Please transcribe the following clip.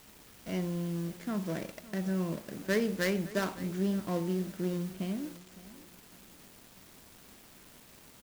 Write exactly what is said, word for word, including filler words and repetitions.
and kind of like I don't know very very dark green olive green pants